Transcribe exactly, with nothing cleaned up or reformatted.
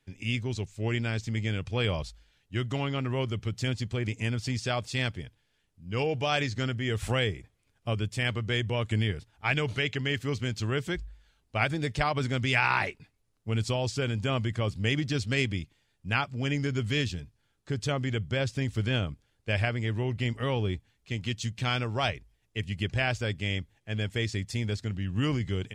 an Eagles or forty-niners team again in the playoffs. You're going on the road to potentially play the N F C South champion. Nobody's going to be afraid of the Tampa Bay Buccaneers. I know Baker Mayfield's been terrific, but I think the Cowboys are going to be all right when it's all said and done, because maybe, just maybe, not winning the division could tell me the best thing for them, that having a road game early can get you kind of right if you get past that game and then face a team that's going to be really good.